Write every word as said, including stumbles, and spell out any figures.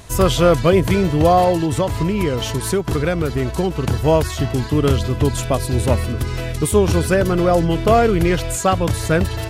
Seja bem-vindo ao Lusofonias, o seu programa de encontro de vozes e culturas de todo o espaço lusófono. Eu sou José Manuel Monteiro e neste Sábado Santo